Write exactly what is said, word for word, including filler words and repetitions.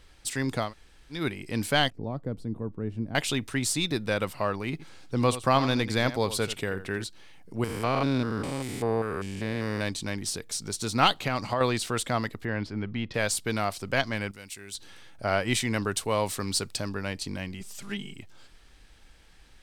mainstream comic continuity. In fact, Lockups Incorporation actually preceded that of Harley, the most, most prominent, prominent example of such characters, with nineteen ninety-six. This does not count Harley's first comic appearance in the B T A S spin-off The Batman Adventures, uh, issue number twelve from September nineteen ninety-three.